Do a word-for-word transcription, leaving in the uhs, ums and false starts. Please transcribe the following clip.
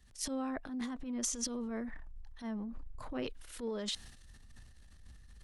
So our unhappiness is over. I'm quite foolish.